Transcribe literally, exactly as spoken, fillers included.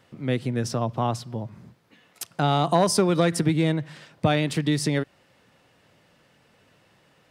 making this all possible. Uh, also would like to begin by introducing everyone.